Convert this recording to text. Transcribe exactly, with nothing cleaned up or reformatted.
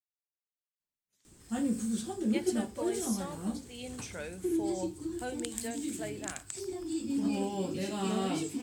아니 부산도 왜 이렇게 나쁘잖아. The intro for Homie Don't Play That. 어, 내가